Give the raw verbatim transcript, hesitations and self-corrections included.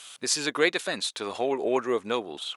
This is a great offence to the whole order of nobles.